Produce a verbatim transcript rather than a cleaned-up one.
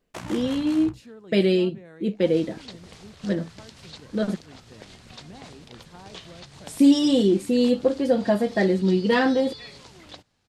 y, Pere, y Pereira. Bueno, no sé. Sí, sí, porque son cafetales muy grandes.